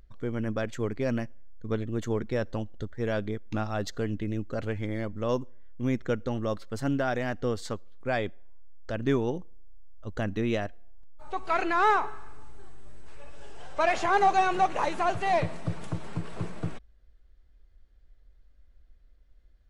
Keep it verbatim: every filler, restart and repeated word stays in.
पे मैंने बाहर छोड़ के आना है, तो पहले इनको छोड़ के आता हूँ, तो फिर आगे अपना आज कंटिन्यू कर रहे हैं व्लॉग। उम्मीद करता हूँ व्लॉग्स पसंद आ रहे हैं, तो सब्सक्राइब कर दो और कर दो यार, तो करना। परेशान हो गए हम लोग ढाई साल से।